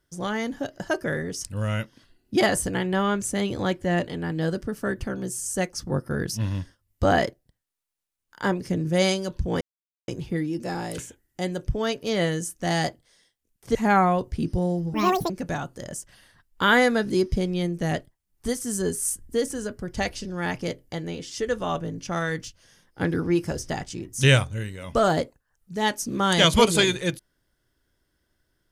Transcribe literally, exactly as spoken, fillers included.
lion ho- hookers. Right. Yes, and I know I'm saying it like that, and I know the preferred term is sex workers, mm-hmm. but I'm conveying a point here, you guys. And the point is that this is how people really think about this. I am of the opinion that this is a, this is a protection racket, and they should have all been charged under RICO statutes. Yeah, there you go. But that's my yeah, I was opinion. About to say it's